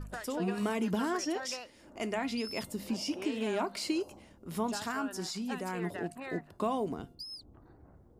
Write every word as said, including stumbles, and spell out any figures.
Toch? Maar die basis, en daar zie je ook echt de fysieke reactie van schaamte, zie je daar nog op, op komen.